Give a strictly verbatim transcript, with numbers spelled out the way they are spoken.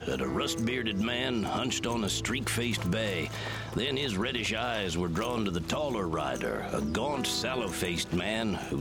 A rust-bearded man hunched on a streak-faced bay. Then his reddish eyes were drawn to the taller rider, a gaunt, sallow-faced man who